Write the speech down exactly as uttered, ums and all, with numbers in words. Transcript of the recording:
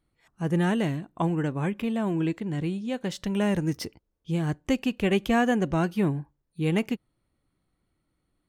அதனால அவங்களோட வாழ்க்கையில் அவங்களுக்கு நிறைய கஷ்டங்களாக இருந்துச்சு. என் அத்தைக்கு கிடைக்காத அந்த பாக்கியம் எனக்கு